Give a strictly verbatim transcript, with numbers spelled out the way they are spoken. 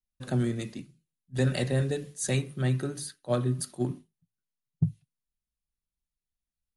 community, then attended Saint Michael's College School.